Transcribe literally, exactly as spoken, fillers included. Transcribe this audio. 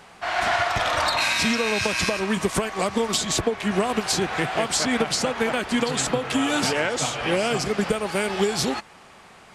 See, you don't know much about Aretha Franklin. I'm going to see Smokey Robinson. I'm seeing him Sunday night. Do you know who Smokey is? Yes. Yeah, he's going to be down at Van Wezel.